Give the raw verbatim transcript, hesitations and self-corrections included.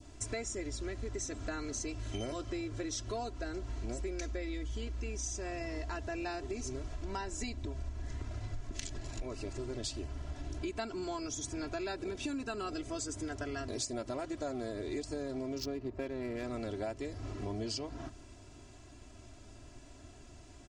στις τέσσερις μέχρι τις επτά και μισή, ναι. ότι βρισκόταν ναι. στην περιοχή της ε, Αταλάντης ναι. μαζί του. Όχι, αυτό δεν ισχύει. Ήταν μόνος του στην Αταλάντη? Με ποιον ήταν ο αδελφός σας στην Αταλάντη? Ε, στην Αταλάντη ήταν, ήρθε, νομίζω, είχε πέρει έναν εργάτη, νομίζω.